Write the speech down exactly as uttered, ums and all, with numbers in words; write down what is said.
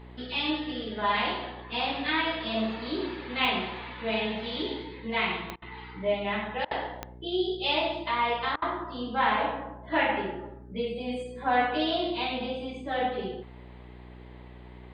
N T Y N I N E nine, twenty-nine. Then after T H I R T Y thirty. This is thirteen and this is thirty.